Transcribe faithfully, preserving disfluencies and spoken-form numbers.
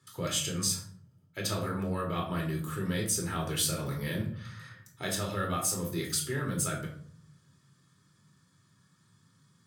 questions. I tell her more about my new crewmates and how they're settling in. I tell her about some of the experiments I've been